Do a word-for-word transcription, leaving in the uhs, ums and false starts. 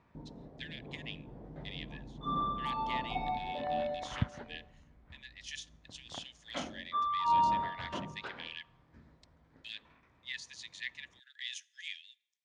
They're not getting any of this. They're not getting uh, uh, the stuff from that. And it's just, it's all so frustrating to me as I sit here and actually think about it. But yes, this executive order is real.